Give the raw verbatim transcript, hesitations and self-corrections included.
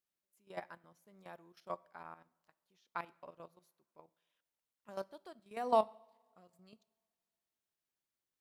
a nosenia rúšok a taktiež aj o rozostupov. Toto dielo